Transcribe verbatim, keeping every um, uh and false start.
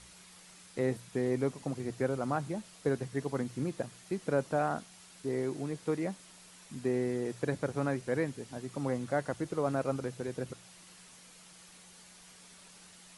Este, luego como que se pierde la magia, pero te explico por encimita, ¿sí? Trata de una historia de tres personas diferentes, así como que en cada capítulo va narrando la historia de tres personas.